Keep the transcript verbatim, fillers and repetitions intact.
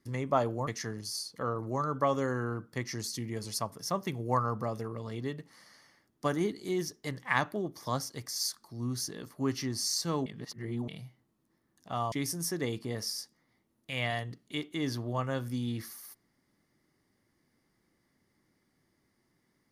made by Warner Pictures or Warner Brother Pictures Studios or something, something Warner Brother related. But it is an Apple Plus exclusive, which is so um, Jason Sudeikis, and it is one of the